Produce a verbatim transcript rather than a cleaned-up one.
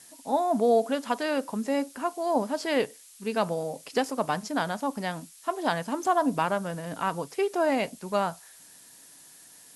어 뭐 그래도 다들 검색하고 사실 우리가 뭐 기자 수가 많지는 않아서 그냥 사무실 안에서 한 사람이 말하면은 아 뭐 트위터에 누가